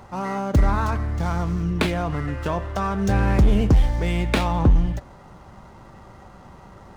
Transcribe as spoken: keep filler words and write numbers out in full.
รักคำเดียวมันจบตอนไหนไม่ต้อง